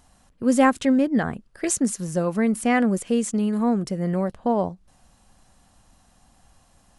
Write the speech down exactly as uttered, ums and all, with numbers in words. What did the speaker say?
It was after midnight. Christmas was over, and Santa was hastening home to the North Pole.